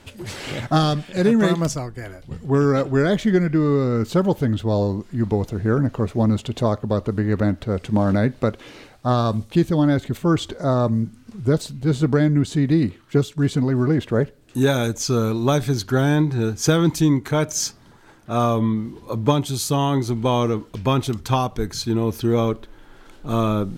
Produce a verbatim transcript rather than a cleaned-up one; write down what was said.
Um, at any rate, I promise I'll get it. We're uh, we're actually going to do uh, several things while you both are here, and of course, one is to talk about the big event uh, tomorrow night. But um, Keith, I want to ask you first. Um, that's this is a brand new C D, just recently released, right? Yeah, it's uh, Life is Grand. Uh, Seventeen cuts, um, a bunch of songs about a, a bunch of topics, you know, throughout uh,